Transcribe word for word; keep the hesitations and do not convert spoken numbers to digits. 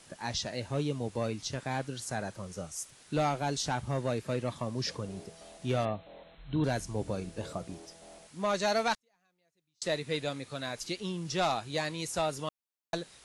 اشعه های موبایل چقدر سرطانزاست. لااقل شبها وای فای را خاموش کنید یا دور از موبایل بخوابید. ماجرا وقتی اهمیت بیشتری پیدا می کند که اینجا یعنی سازمان